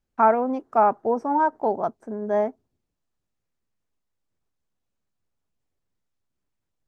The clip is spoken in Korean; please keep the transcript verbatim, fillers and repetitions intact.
바로니까 뽀송할 것 같은데.